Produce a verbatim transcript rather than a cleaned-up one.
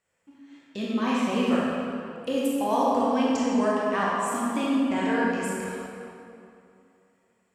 in my favor. It's all going to work out. Something better is coming.